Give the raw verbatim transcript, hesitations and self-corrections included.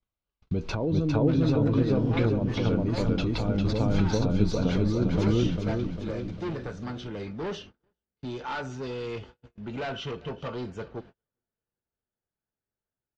Mit tausenden dieser Brisanten kann man von der nächsten totalen Sonnenfinsternis verwöhnt. להגדיל את הזמן של הייבוש, כי אז בגלל שאותו פריט זקוק